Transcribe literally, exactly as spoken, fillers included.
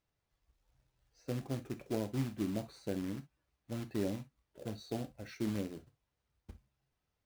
cinquante-trois rue de Marsanet, vingt et un, trois cents à Chenôve